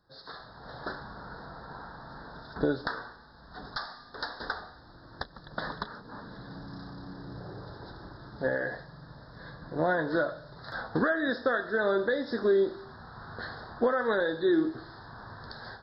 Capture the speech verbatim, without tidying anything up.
There's there. It lines up. We're ready to start drilling. Basically, what I'm going to do